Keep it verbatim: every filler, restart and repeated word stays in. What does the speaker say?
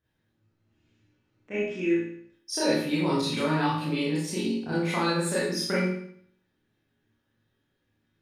So, if you want to join our community and try the Soap Spring